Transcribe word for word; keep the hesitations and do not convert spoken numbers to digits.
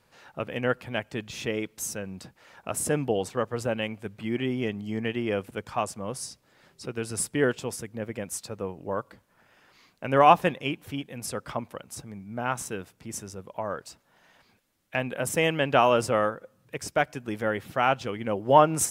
of interconnected shapes and uh, symbols representing the beauty and unity of the cosmos. So there's a spiritual significance to the work. And they're often eight feet in circumference. I mean, massive pieces of art. And uh, sand mandalas are expectedly very fragile. You know, one